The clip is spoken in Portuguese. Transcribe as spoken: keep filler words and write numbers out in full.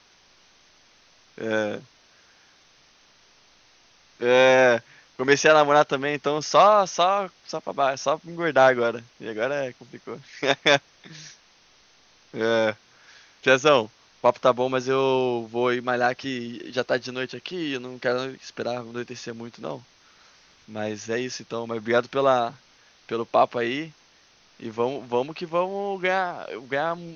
É. É. Comecei a namorar também, então só, só, só pra baixo, só pra engordar agora. E agora é, complicou. É. Tiazão, o papo tá bom, mas eu vou ir malhar que já tá de noite aqui, eu não quero esperar anoitecer muito não. Mas é isso então, mas obrigado pela, pelo papo aí. E vamos, vamos que vamos ganhar, ganhar